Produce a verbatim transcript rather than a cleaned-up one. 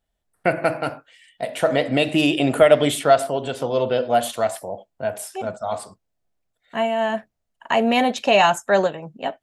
Make the incredibly stressful just a little bit less stressful. That's yeah. that's awesome. I uh I manage chaos for a living. Yep.